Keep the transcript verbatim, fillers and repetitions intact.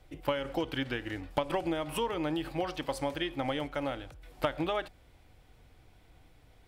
Fireco три дэ Green. Подробные обзоры на них можете посмотреть на моем канале. Так, ну давайте